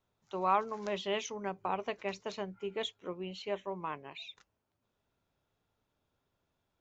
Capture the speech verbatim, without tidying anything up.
L'actual només és una part d'aquestes antigues províncies romanes.